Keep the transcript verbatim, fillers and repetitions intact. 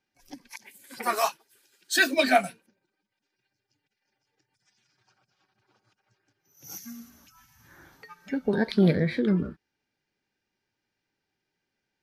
大哥，谁他妈干的？这股还挺严实的嘛。